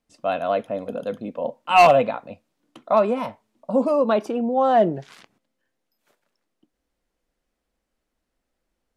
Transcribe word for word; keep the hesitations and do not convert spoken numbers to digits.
It's fun. I like playing with other people. Oh, they got me. Oh, yeah. Oh, my team won.